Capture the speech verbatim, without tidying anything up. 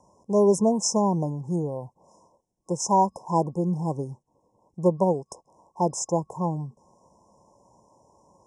There was no shamming here. The shock had been heavy. The bolt had struck home.